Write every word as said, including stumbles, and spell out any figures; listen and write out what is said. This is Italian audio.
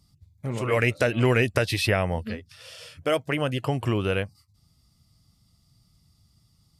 Sull'oretta l'oretta ci siamo, ok. Mm. Però prima di concludere,